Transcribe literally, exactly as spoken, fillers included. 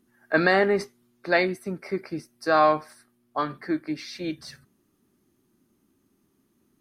A man is placing cookie dough on cookie sheet.